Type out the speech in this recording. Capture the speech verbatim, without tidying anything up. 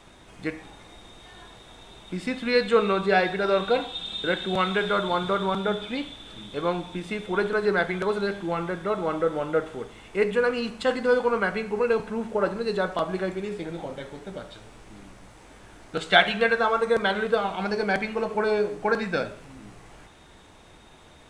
যে পিসি থ্রি এর জন্য যে আইপিটা দরকার সেটা two hundred dot one dot one dot three এবং পিসি ফোরের জন্য যে ম্যাপিংটা করছে সেটা two hundred dot one dot one dot four. এর জন্য আমি ইচ্ছাকৃতভাবে কোনো ম্যাপিং করবো না, প্রুভ করার জন্য যে যার পাবলিক আইপি নেই সেখানে কন্ট্যাক্ট করতে পারছে না। তো স্ট্যাটিক ডাটাতে আমাদেরকে ম্যানুয়ালি তো আমাদেরকে ম্যাপিংগুলো করে করে দিতে হয়।